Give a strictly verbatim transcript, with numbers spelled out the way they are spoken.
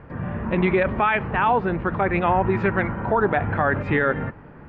and you get five thousand for collecting all these different quarterback cards here.